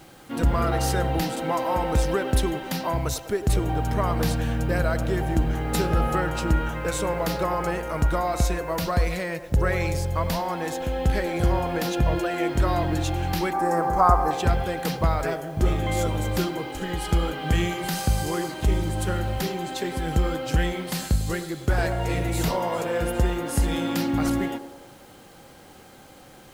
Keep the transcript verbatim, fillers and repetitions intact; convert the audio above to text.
Demonic symbols, my armor's ripped to, armor spit to, the promise that I give you to the virtue that's on my garment. I'm God sent, my right hand raised, I'm honest, pay homage, or laying garbage with the impoverished. Y'all think about it. Have you really understood what priesthood means? Royal kings turn fiends, chasing hood dreams. Bring it back, ain't as hard as things seem. I speak